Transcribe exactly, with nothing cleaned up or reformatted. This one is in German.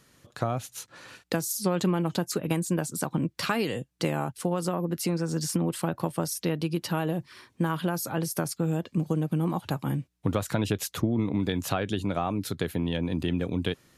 Podcasts. Das sollte man noch dazu ergänzen, das ist auch ein Teil der Vorsorge bzw. des Notfallkoffers, der digitale Nachlass. Alles das gehört im Grunde genommen auch da rein. Und was kann ich jetzt tun, um den zeitlichen Rahmen zu definieren, in dem der unter